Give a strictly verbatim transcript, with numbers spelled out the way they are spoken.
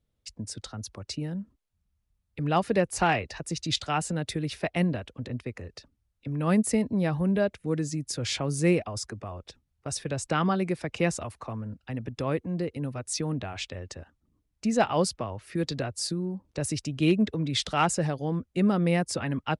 zu transportieren. Im Laufe der Zeit hat sich die Straße natürlich verändert und entwickelt. Im neunzehnten Jahrhundert wurde sie zur Chaussee ausgebaut, was für das damalige Verkehrsaufkommen eine bedeutende Innovation darstellte. Dieser Ausbau führte dazu, dass sich die Gegend um die Straße herum immer mehr zu einem